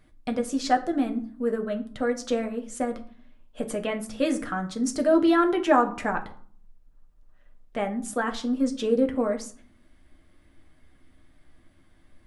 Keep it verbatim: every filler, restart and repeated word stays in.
and as he shut them in, with a wink towards Jerry, said, "It's against his conscience to go beyond a jog-trot." Then, slashing his jaded horse,